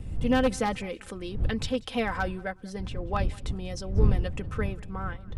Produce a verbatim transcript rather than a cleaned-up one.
Do not exaggerate, Philippe, and take care how you represent your wife to me as a woman of depraved mind.